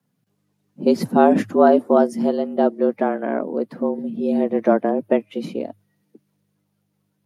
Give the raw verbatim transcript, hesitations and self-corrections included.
His first wife was Helen W. Turner, with whom he had a daughter, Patricia.